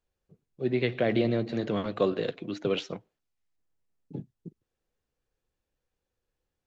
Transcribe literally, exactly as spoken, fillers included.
ওইদিকে একটু আইডিয়া নেওয়ার জন্য তোমাকে কল দেয় আর কি, বুঝতে পারছো?